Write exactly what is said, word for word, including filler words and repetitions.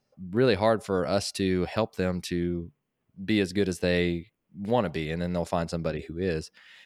really hard for us to help them to be as good as they want to be. And then they'll find somebody who is.